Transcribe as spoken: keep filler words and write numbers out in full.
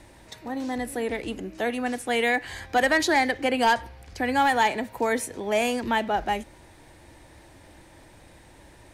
twenty minutes later, even thirty minutes later. But eventually I ended up getting up, turning on my light, and of course laying my butt back